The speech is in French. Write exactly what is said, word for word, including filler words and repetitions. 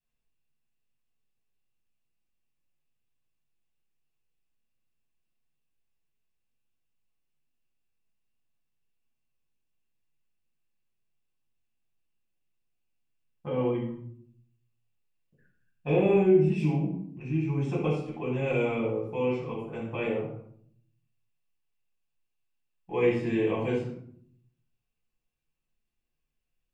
Euh, oui. Euh, j'y joue. J'y joue. Je sais pas si tu connais euh, Forge of Empire. Oui, c'est en fait,